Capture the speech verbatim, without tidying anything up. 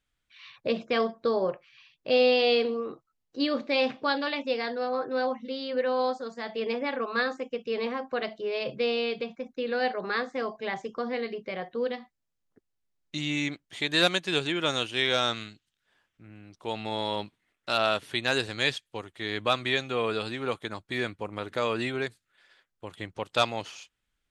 este autor. Eh, ¿Y ustedes cuando les llegan nuevos, nuevos libros? O sea, ¿tienes de romance, que tienes por aquí de, de, de este estilo de romance o clásicos de la literatura? Y generalmente los libros nos llegan mm, como a finales de mes porque van viendo los libros que nos piden por Mercado Libre, porque importamos